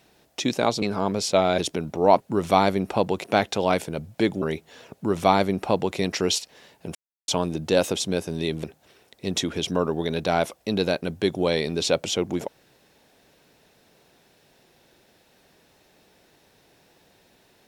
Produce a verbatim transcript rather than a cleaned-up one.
two thousand homicide has been brought, reviving public back to life in a big way, reviving public interest and on the death of Smith and the into his murder. We're going to dive into that in a big way in this episode. We've